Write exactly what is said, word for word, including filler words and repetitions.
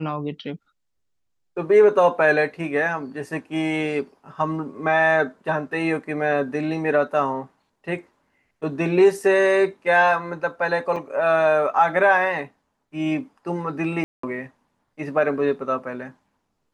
बनाओगे ट्रिप? तो भी बताओ पहले, ठीक है, हम जैसे कि हम मैं जानते ही हो कि मैं दिल्ली में रहता हूँ, ठीक। तो दिल्ली से क्या मतलब पहले कोल अ, आगरा है कि तुम दिल्ली होगे, इस बारे में मुझे बताओ पहले।